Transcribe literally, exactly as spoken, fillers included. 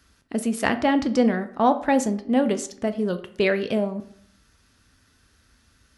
As he sat down to dinner, all present noticed that he looked very ill.